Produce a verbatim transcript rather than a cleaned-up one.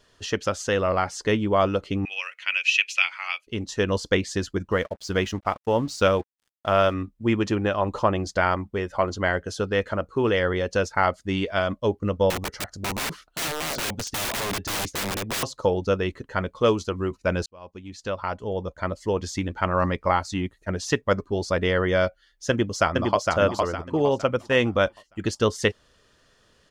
ships that sail Alaska, you are looking more at kind of ships that have internal spaces with great observation platforms. So um, we were doing it on Connings Dam with Holland America. So their kind of pool area does have the um, openable, retractable roof. So obviously, on the days when it was colder, they could kind of close the roof then as well, but you still had all the kind of floor-to-ceiling panoramic glass, so you could kind of sit by the poolside area. Some people sat in the hot tubs or in the pool type of thing, but you could still sit